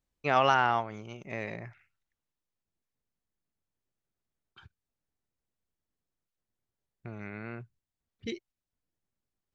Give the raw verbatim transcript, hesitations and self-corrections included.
เงาลาวอย่างนี้เอออืมพี่